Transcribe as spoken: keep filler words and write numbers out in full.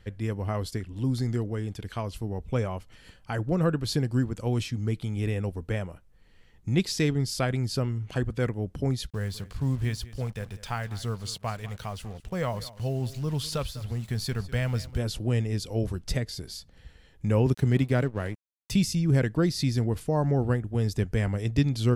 idea of Ohio State losing their way into the college football playoff. I one hundred percent agree with O S U making it in over Bama. Nick Saban citing some hypothetical point spreads to prove his point that the Tide deserve a spot in the college football playoffs holds little substance when you consider Bama's best win is over Texas. No, the committee got it right. T C U had a great season with far more ranked wins than Bama and didn't deserve